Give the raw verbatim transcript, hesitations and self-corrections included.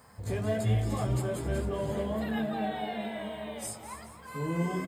que de mi mal de perdones.